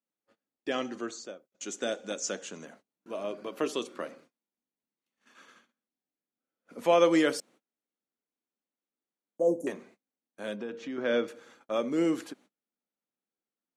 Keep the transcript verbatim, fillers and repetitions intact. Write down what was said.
down to verse seven. Just that, that section there. Uh, but first, let's pray. Father, we are spoken, and that you have uh, moved